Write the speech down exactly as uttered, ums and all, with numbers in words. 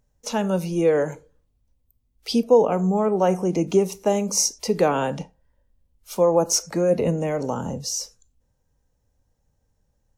time of year, people are more likely to give thanks to God for what's good in their lives.